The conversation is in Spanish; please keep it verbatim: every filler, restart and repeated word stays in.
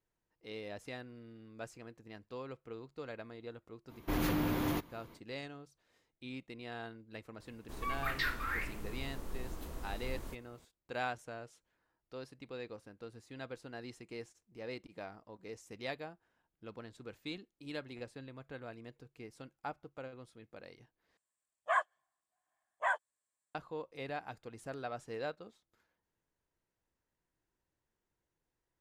Eh, hacían, básicamente tenían todos los productos, la gran mayoría de los productos disponibles en los mercados chilenos, y tenían la información nutricional, los ingredientes, alérgenos, trazas, todo ese tipo de cosas. Entonces, si una persona dice que es diabética o que es celíaca, lo pone en su perfil y la aplicación le muestra los alimentos que son aptos para consumir para ella. El trabajo era actualizar la base de datos